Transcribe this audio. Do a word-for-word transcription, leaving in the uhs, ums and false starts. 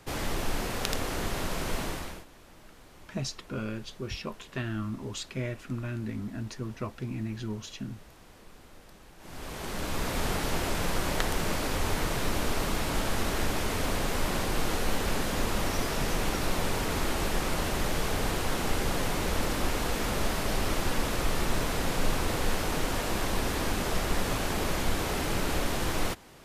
Pest birds were shot down or scared from landing until dropping in exhaustion.